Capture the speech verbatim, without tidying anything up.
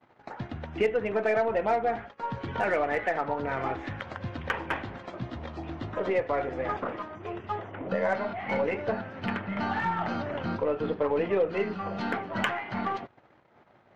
ciento cincuenta gramos de masa, una rebanadita de jamón nada más. Así de fácil, vean. Le agarro la bolita con nuestro super bolillo dos mil.